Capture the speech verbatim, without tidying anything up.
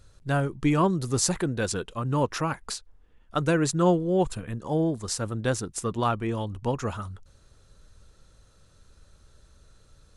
Now beyond the second desert are no tracks, and there is no water in all the seven deserts that lie beyond Bodrahan.